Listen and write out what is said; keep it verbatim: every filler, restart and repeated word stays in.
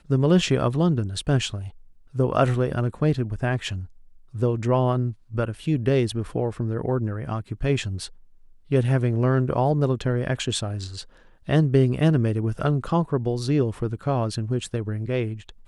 The militia of London especially, though utterly unacquainted with action, though drawn but a few days before from their ordinary occupations, yet having learned all military exercises, and being animated with unconquerable zeal for the cause in which they were engaged,